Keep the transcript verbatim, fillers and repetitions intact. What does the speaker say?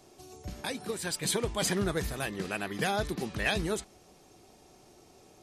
Hay cosas que solo pasan una vez al año. La Navidad, tu cumpleaños...